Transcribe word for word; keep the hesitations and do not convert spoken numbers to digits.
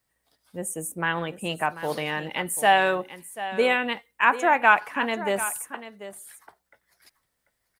This is my only this pink I pulled in. And, and so, and so then after then I got kind of this, kind of this